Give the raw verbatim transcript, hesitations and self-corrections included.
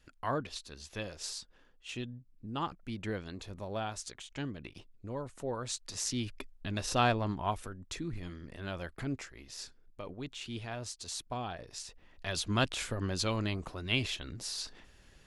artist as this should not be driven to the last extremity, nor forced to seek an asylum offered to him in other countries, but which he has despised, as much from his own inclinations